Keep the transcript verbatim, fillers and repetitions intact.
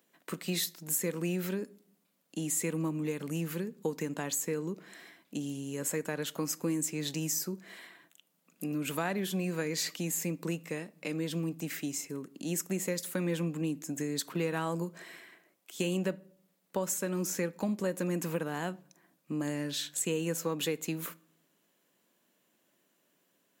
Porque isto de ser livre e ser uma mulher livre, ou tentar sê-lo, e aceitar as consequências disso, nos vários níveis que isso implica, é mesmo muito difícil. E isso que disseste foi mesmo bonito, de escolher algo que ainda possa não ser completamente verdade, mas se é esse o objetivo,